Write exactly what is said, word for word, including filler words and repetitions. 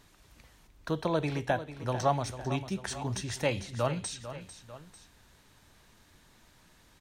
Tota l'habilitat dels homes polítics consisteix, doncs,